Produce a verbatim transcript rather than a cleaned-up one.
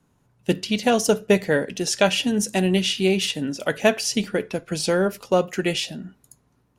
The details of bicker, discussions and initiations are kept secret to preserve club tradition.